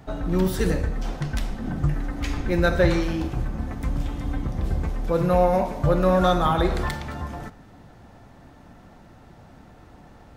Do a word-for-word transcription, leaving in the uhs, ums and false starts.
New Zealand ഇന്നത്തെ ഈ പൊന്നോ പൊന്നോണ നാളിൽ